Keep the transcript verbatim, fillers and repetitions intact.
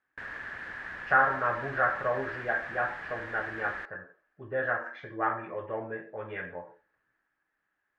Czarna burza krąży jak jastrząb nad miastem, uderza skrzydłami o domy, o niebo.